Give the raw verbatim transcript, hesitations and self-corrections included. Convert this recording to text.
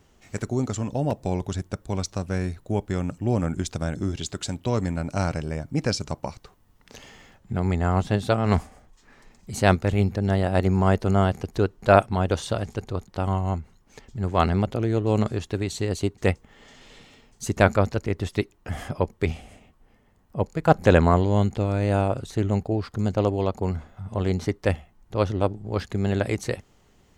Että kuinka sun oma polku sitten puolestaan vei Kuopion luonnonystäväinyhdistyksen toiminnan äärelle ja miten se tapahtui? No minä olen sen saanut isän perintönä ja äidin maitona, että tuottaa maidossa, että tuottaa, minun vanhemmat oli jo luonnonystävissä ja sitten sitä kautta tietysti oppi, oppi katselemaan luontoa ja silloin kuusikymmentäluvulla, kun olin sitten toisella vuosikymmenellä itse